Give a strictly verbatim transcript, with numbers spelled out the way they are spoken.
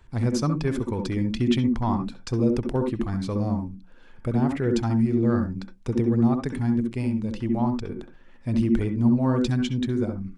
I had some difficulty in teaching Pont to let the porcupines alone, but after a time he learned that they were not the kind of game that he wanted, and he paid no more attention to them.